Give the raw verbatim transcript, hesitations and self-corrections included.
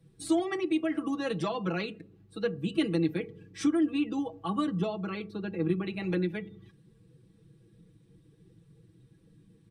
so many people to do their job right so that we can benefit. Shouldn't we do our job right so that everybody can benefit?